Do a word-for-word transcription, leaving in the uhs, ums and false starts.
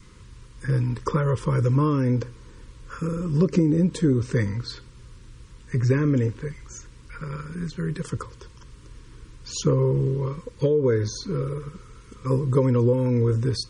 and clarify the mind, uh, looking into things, examining things, uh, is very difficult. So uh, always uh, going along with this